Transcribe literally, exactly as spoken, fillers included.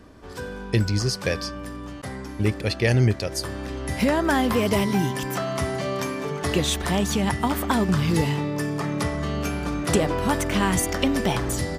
in dieses Bett. Legt euch gerne mit dazu. Hör mal, wer da liegt. Gespräche auf Augenhöhe. Der Podcast im Bett.